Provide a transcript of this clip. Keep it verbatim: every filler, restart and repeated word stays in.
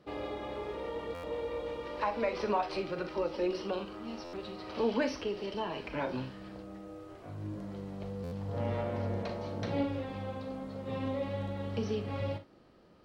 I've made some hot tea for the poor things, Mum. Yes, Bridget. Or whiskey if you'd like. Right, Mum. Is he